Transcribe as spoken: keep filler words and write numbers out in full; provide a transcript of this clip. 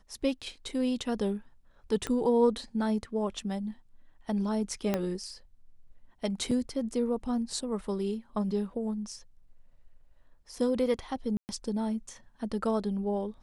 Speak to each other, the two old night watchmen and light scarers, and tooted thereupon sorrowfully on their horns. So did it happen yesternight at the garden wall.